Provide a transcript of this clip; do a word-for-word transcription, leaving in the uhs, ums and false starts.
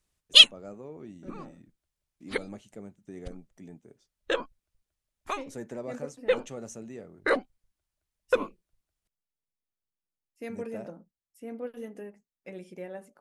está pagado y, y igual mágicamente te llegan clientes. Sí, o sea, y trabajas cien por ciento. ocho horas al día, güey. Sí. cien por ciento. ¿Neta? cien por ciento elegiría la psicología.